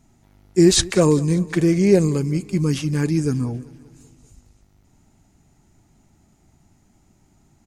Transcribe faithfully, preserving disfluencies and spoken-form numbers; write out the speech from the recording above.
És que el nen cregui en l'amic imaginari de nou.